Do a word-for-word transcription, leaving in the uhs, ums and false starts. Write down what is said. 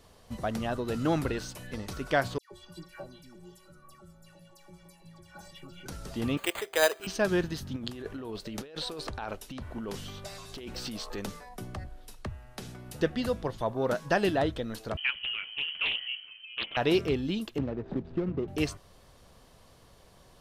acompañado de nombres, en este caso, tienen que checar y saber distinguir los diversos artículos que existen. Te pido por favor, dale like a nuestra página. Haré el link en la descripción de este